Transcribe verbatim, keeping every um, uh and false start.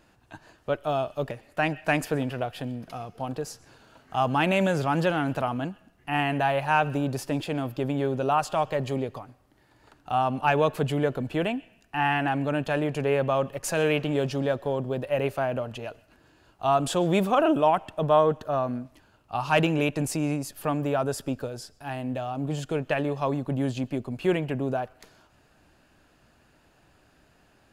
But uh, OK, Thank, thanks for the introduction, uh, Pontus. Uh, my name is Ranjan Anantharaman, and I have the distinction of giving you the last talk at JuliaCon. Um, I work for Julia Computing, and I'm going to tell you today about accelerating your Julia code with Arrayfire dot J L. Um, so we've heard a lot about um, uh, hiding latencies from the other speakers, and uh, I'm just going to tell you how you could use G P U computing to do that.